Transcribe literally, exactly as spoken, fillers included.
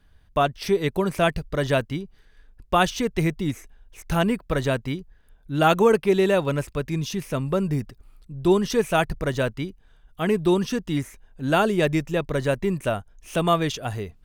पाचशे एकोणसाठ प्रजाती, पाचशे तेहतीस स्थानिक प्रजाती, लागवड केलेल्या वनस्पतींशी संबंधित दोनशे साठ प्रजाती आणि दोनशे तीस लाल यादीतल्या प्रजातींचा समावेश आहे.